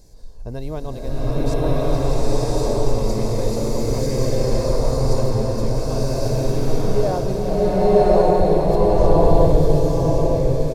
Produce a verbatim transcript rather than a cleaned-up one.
And then he went on to get another Yeah, I mean,